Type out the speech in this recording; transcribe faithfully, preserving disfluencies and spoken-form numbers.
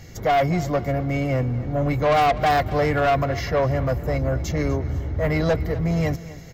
This guy, he's looking at me, and when we go out back later, I'm going to show him a thing or two. And he looked at me and